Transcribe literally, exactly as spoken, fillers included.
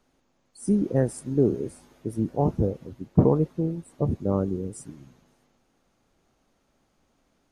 C S Lewis is the author of the Chronicles of Narnia series.